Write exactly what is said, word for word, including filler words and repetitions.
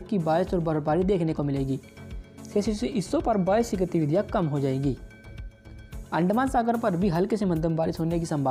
की बारिश और बर्फबारी देखने को मिलेगी, जिससे हिस्सों पर बारिश की गतिविधियाँ कम हो जाएगी। अंडमान सागर पर भी हल्के से मध्यम बारिश होने की संभावना